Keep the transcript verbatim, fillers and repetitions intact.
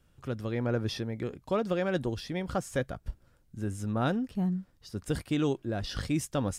לדברים האלה, וכל הדברים האלה דורשים ממך סטאפ. זה זמן, כן. שאתה צריך כאילו להשחיס את המסך,